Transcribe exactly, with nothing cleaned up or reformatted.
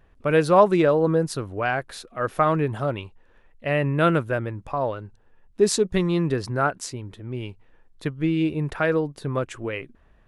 But as all the elements of wax are found in honey, and none of them in pollen, this opinion does not seem to me to be entitled to much weight.